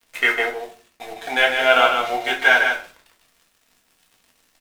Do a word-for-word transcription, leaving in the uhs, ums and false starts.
Okay, we'll, we'll connect that up. We'll get that